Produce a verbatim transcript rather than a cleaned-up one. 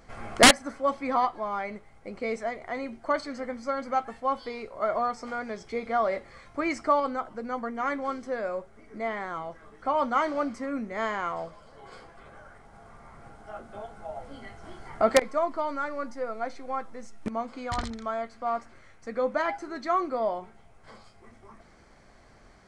That's the Fluffy hotline. In case any, any questions or concerns about the Fluffy, or, or also known as Jake Elliott, please call no, the number nine one two now. Call nine one two now. Okay, don't call nine one two unless you want this monkey on my Xbox to go back to the jungle.